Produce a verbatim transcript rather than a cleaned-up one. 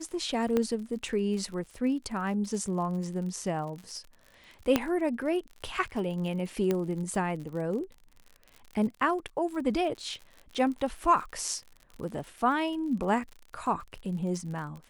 the shadows of the trees were three times as long as themselves. They heard a great cackling in a field inside the road, and out over the ditch jumped a fox with a fine black cock in his mouth.